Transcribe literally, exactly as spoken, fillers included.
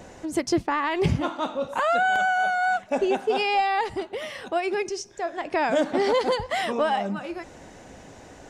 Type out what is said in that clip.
I'm such a fan. Oh, oh, he's here. What are you going to... Sh- don't let go. what, what are you going